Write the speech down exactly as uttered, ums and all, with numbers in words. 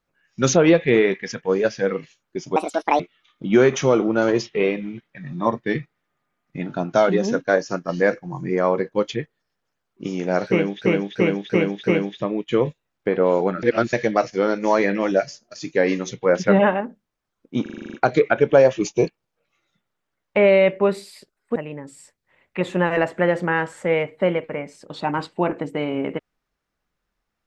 No sabía que, que se podía hacer, que se podía hacer por ahí. Yo he hecho alguna vez en, en el norte, en Cantabria, Ujú. cerca de Santander, como a media hora de coche, y la verdad que me Sí, gusta, me gusta, me gusta, me gusta, me gusta mucho, pero bueno, el tema es que en Barcelona no hay olas, así que ahí no se puede hacer. ya. ¿Y a qué, a qué playa fuiste? Eh, pues fui a Salinas, que es una de las playas más eh, célebres, o sea, más fuertes de,